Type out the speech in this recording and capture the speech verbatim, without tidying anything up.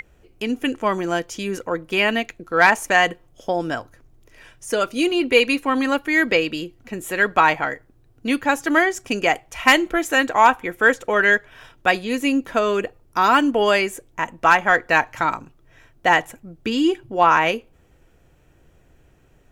infant formula to use organic, grass-fed, whole milk. So if you need baby formula for your baby, consider ByHeart. New customers can get ten percent off your first order by using code ONBOYS at by heart dot com. That's B Y